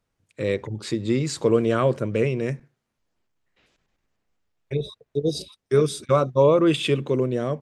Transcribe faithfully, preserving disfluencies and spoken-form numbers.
É, como que se diz? Colonial também, né? Eu, eu, eu, eu adoro o estilo colonial